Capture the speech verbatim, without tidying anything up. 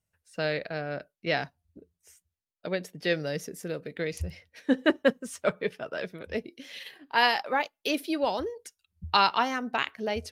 So, uh, yeah. I went to the gym though, so it's a little bit greasy. Sorry about that, everybody. Uh, right, if you want, uh, I am back later